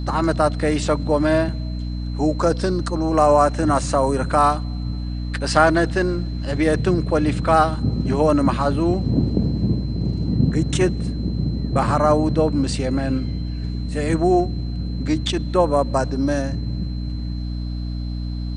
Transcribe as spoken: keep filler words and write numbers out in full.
ዓመታት ከይሰጎመ ሁከትን ቅሉላዋትን አሳዊርካ ቅሳነትን አብየትን ቆሊፍካ ይሆን መሐዙ ግጭት ባህራው ዶብ መስየመን ዘይቡ ግጭት ዶብ አባድመ